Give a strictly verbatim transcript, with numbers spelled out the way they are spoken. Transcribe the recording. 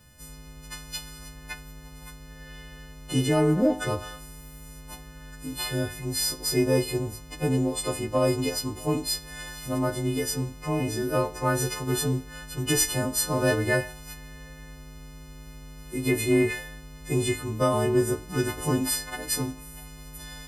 Ideal-Walker. Be careful, sort of see they can, depending what stuff you buy, you can get some points. And I imagine you get some prizes, oh, prizes, probably some, some discounts. Oh, there we go. It gives you things you can buy with the, with the points. Excellent.